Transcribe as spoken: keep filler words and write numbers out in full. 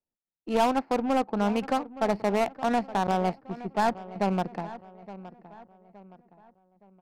Hi ha una fórmula econòmica per a saber on està l'elasticitat del mercat.